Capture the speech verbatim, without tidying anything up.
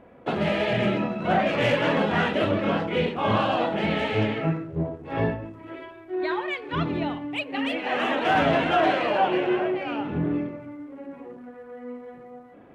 Y ahora el novio. Venga, venga.